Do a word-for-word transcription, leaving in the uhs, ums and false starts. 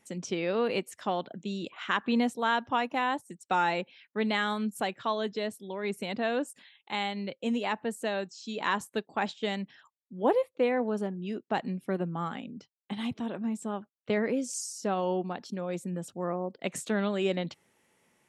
listen to. It's called the Happiness Lab podcast. It's by renowned psychologist Laurie Santos. And in the episode, she asked the question, what if there was a mute button for the mind? And I thought to myself, there is so much noise in this world, externally and internally.